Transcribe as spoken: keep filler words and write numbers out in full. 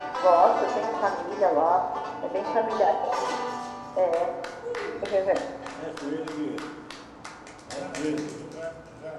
Gosto, eu tenho família lá, é bem familiar. É, quer ver? É,